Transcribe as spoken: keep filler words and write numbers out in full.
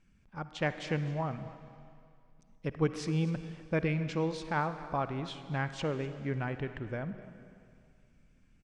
Objection one. It would seem that angels have bodies naturally united to them.